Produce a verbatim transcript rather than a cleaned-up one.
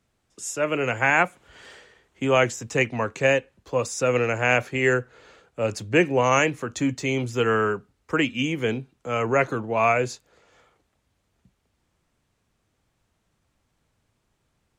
seven and a half. He likes to take Marquette plus seven and a half here. Uh, it's a big line for two teams that are pretty even uh, record-wise.